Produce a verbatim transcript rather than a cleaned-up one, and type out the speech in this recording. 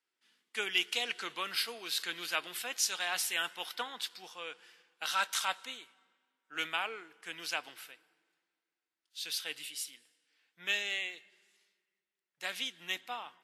que les quelques bonnes choses que nous avons faites seraient assez importantes pour euh, rattraper le mal que nous avons fait. Ce serait difficile. Mais David n'est pas